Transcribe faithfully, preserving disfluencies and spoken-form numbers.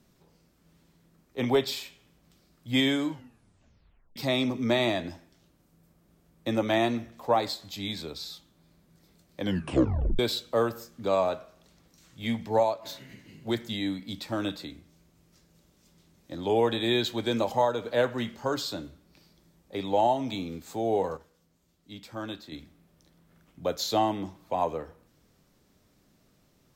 in which you became man in the man Christ Jesus. And in this earth, God, you brought with you eternity. And Lord, it is within the heart of every person a longing for eternity. But some, Father,